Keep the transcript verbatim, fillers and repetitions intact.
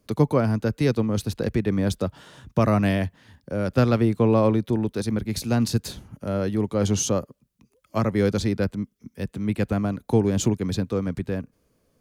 koko ajan tämä tieto myös tästä epidemiasta paranee. Tällä viikolla oli tullut esimerkiksi Lancet-julkaisussa arvioita siitä, että, että mikä tämän koulujen sulkemisen toimenpiteen